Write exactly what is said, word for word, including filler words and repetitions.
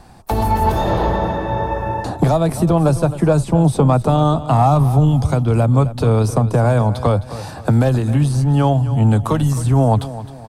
Grave accident de la circulation ce matin à Avon, près de la Motte Saint-Héret, entre Melle et Lusignan. Une collision entre